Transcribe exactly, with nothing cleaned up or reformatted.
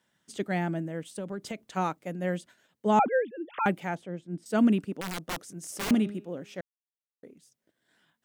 Instagram and there's sober TikTok and there's bloggers and podcasters and so many people have books and so many people are sharing stories.